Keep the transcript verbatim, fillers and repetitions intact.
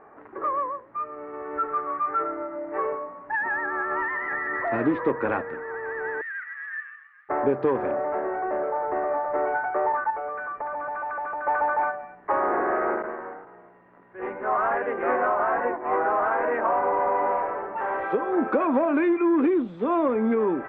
Aristocrata. Beethoven. Sou um cavaleiro risonho.